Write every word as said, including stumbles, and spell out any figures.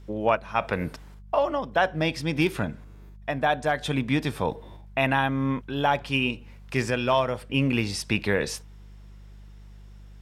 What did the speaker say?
what happened. Oh no, that makes me different. And that's actually beautiful. And I'm lucky because a lot of English speakers